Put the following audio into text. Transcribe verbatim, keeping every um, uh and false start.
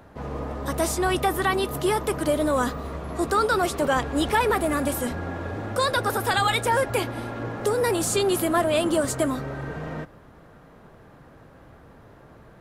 私のいたずらに付き合ってくれるのはほとんどの人がにかいまでなんです。今度こそさらわれちゃうって、どんなに真に迫る演技をしても。